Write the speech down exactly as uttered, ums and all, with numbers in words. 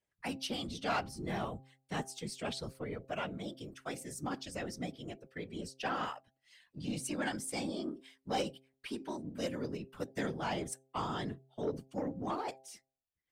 I changed jobs. No, that's too stressful for you, but I'm making twice as much as I was making at the previous job. You see what I'm saying? Like, people literally put their lives on hold for what?